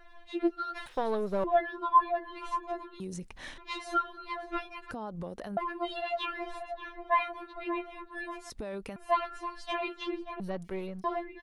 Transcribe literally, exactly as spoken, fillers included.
Follow the music, cardboard and spoken. That brilliant.